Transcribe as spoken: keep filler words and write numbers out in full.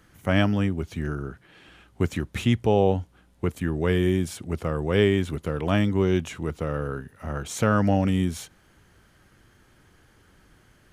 family, with your with your people, with your ways, with our ways, with our language, with our, our ceremonies.